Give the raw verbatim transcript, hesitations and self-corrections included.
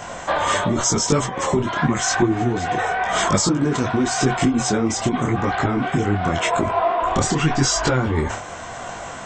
В их состав входит морской воздух. Особенно это относится к венецианским рыбакам и рыбачкам. Послушайте старые,